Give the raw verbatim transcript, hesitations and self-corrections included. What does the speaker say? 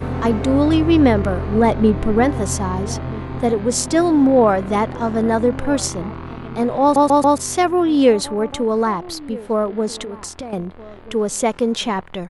I duly remember, let me parenthesize, that it was still more that of another person, and all, all, all several years were to elapse before it was to extend to a second chapter.